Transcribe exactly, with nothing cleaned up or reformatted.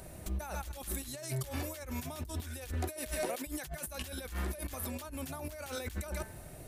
Confiei como irmão, tudo lhe dei. Pra minha casa lhe levei, mas o mano não era legal.